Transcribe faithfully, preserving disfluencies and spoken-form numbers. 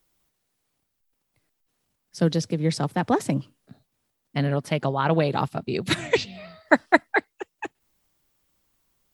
So just give yourself that blessing and it'll take a lot of weight off of you.